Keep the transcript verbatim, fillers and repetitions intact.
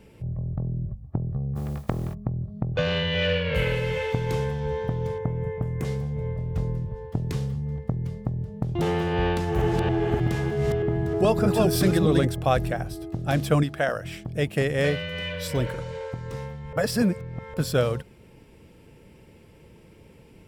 Welcome to the Singular Links podcast. I'm Tony Parrish, a k a. Slinker. This episode,